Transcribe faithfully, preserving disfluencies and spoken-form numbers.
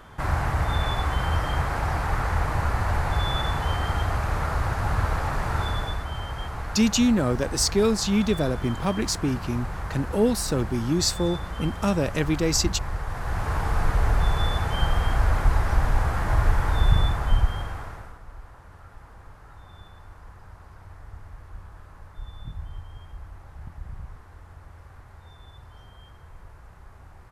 Did you know that the skills you develop in public speaking can also be useful in other everyday situations?